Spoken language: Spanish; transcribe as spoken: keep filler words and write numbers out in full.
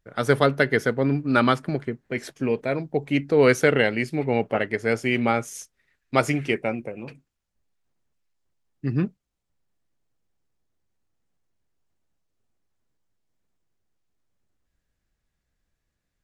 Hace falta que sepan un- nada más como que explotar un poquito ese realismo como para que sea así más, más inquietante, ¿no? Ujú.